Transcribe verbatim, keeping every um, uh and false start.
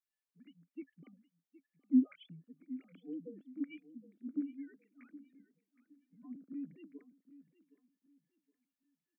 six months, rushing to be rushed over to the English, the American,